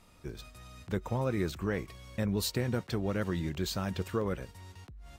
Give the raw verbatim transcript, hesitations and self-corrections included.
The quality is great, and will stand up to whatever you decide to throw at it.